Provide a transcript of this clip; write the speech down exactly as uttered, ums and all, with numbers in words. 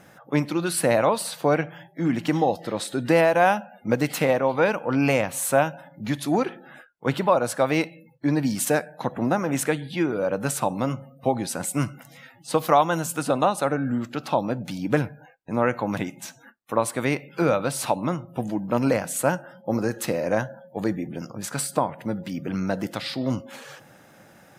og introdusere oss for ulike måter å studere, meditere over og lese Guds ord. Og ikke bare skal vi undervise kort om det, men vi skal gjøre det sammen på gudstjenesten. Så fra og med neste søndag så er det lurt å ta med Bibel når dere kommer hit. For da skal vi øve sammen på hvordan lese og meditere over Bibelen. Og vi skal starte med bibelmeditasjon.